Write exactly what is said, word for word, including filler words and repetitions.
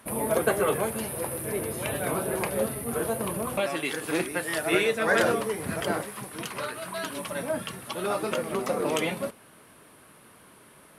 Facilito. Sí, San Pedro. ¿Todo bien?